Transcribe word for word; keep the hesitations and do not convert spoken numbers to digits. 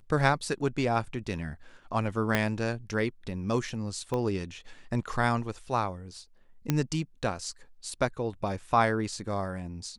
Perhaps it would be after dinner, on a veranda draped in motionless foliage and crowned with flowers, in the deep dusk, speckled by fiery cigar ends.